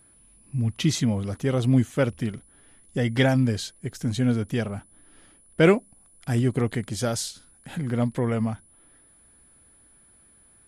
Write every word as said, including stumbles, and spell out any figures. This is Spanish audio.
muchísimos. La tierra es muy fértil y hay grandes extensiones de tierra. Pero ahí yo creo que quizás el gran problema